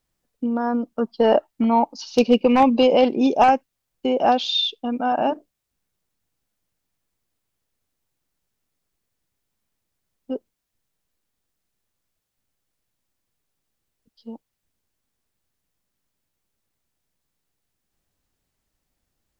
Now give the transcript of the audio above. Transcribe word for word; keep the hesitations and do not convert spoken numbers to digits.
Man, ok. Non, ça s'écrit comment? B L I A T H M A N? Ok.